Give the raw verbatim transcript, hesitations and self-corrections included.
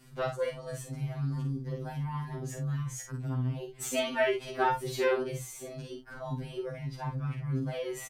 Lovely to listen to him a little bit later on. That was the last goodbye. Standing ready to kick off the show is Cindy Colby. We're going to talk about her latest